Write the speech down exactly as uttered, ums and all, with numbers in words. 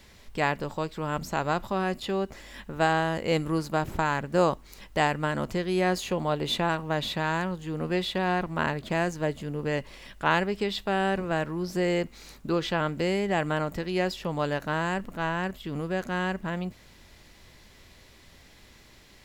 گرد و خاک رو هم سبب خواهد شد و امروز و فردا در مناطقی از شمال شرق و شرق، جنوب شرق، مرکز و جنوب غرب کشور و روز دوشنبه در مناطقی از شمال غرب، غرب، جنوب غرب، همین